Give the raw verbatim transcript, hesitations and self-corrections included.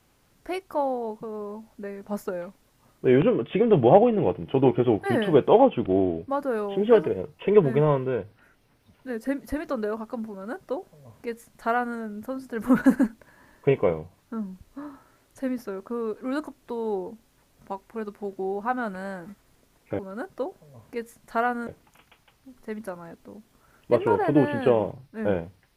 페이커 그 네 봤어요. 네, 요즘 지금도 뭐 하고 있는 것 같은데 저도 계속 네 유튜브에 떠가지고 맞아요. 심심할 계속 때 챙겨보긴 네. 하는데 네 재, 재밌던데요. 가끔 보면은 또 이게 잘하는 선수들 보면 그니까요. 응. 재밌어요. 그 롤드컵도 막 그래도 보고 하면은 네. 보면은 또 이게 잘하는 재밌잖아요. 또 맞죠. 저도 옛날에는 진짜 네. 네.